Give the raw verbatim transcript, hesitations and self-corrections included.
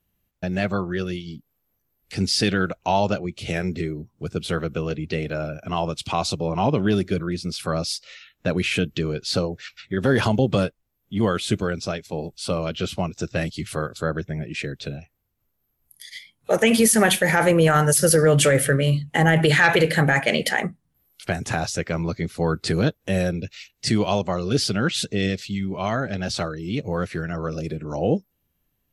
and never really considered all that we can do with observability data and all that's possible and all the really good reasons for us that we should do it. So you're very humble, but you are super insightful. So I just wanted to thank you for, for everything that you shared today. Well, thank you so much for having me on. This was a real joy for me, and I'd be happy to come back anytime. Fantastic. I'm looking forward to it. And to all of our listeners, if you are an S R E or if you're in a related role,